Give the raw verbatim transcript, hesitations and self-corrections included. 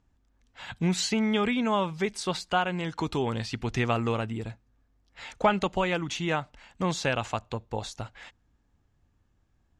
Un signorino avvezzo a stare nel cotone, si poteva allora dire. Quanto poi a Lucia, non s'era fatto apposta.